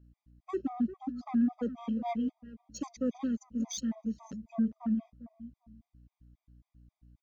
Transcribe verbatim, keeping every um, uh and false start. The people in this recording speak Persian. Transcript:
بانک کانال دلبری چطوری از فروشنده سود میکنه؟